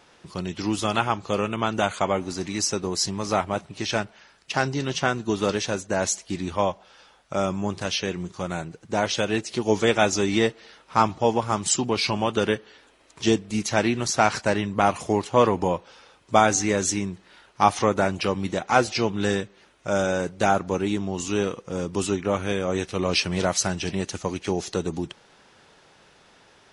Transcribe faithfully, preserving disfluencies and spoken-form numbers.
میکنید. روزانه همکاران من در خبرگزاری صدا و سیما زحمت میکشن، چندین و چند گزارش از دستگیری ها منتشر میکنند در شرایطی که قوه قضاییه همپا و همسو با شما داره جدیترین و سختترین برخوردها رو با بعضی از این افراد انجام میده، از جمله درباره موضوع بزرگراه آیت الله هاشمی رفسنجانی اتفاقی که افتاده بود.